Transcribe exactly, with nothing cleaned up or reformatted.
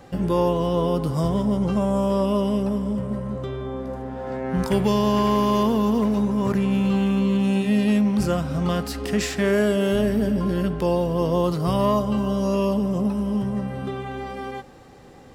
بادها غباریم زحمت کش بادها